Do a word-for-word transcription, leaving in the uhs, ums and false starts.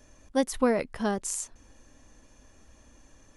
That's where it cuts.